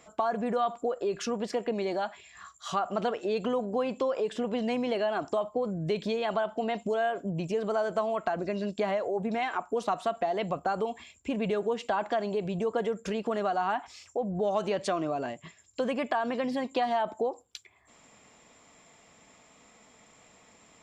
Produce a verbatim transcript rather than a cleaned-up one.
पर वीडियो आपको एक सौ रुपीज़ करके मिलेगा। हाँ मतलब एक लोग को ही तो एक सौ रुपीज़ नहीं मिलेगा ना। तो आपको देखिए यहाँ पर आपको मैं पूरा डिटेल्स बता देता हूँ और टर्म एंड कंडीशन क्या है वो भी मैं आपको साफ साफ पहले बता दूँ, फिर वीडियो को स्टार्ट करेंगे। वीडियो का जो ट्रिक होने वाला है वो बहुत ही अच्छा होने वाला है। तो देखिए टर्म एंड कंडीशन क्या है आपको